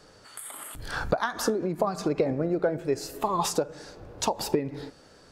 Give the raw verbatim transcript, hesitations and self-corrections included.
But absolutely vital again when you're going for this faster top spin,